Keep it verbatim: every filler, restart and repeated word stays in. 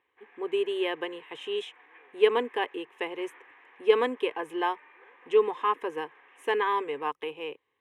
مدیریہ بنی حشیش یمن کا ایک فہرست یمن کے اضلاع جو محافظہ صنعاء میں واقع ہے۔